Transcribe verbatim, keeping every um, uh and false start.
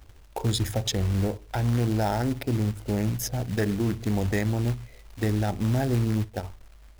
Così facendo annulla anche l'influenza dell'ultimo demone della malignità,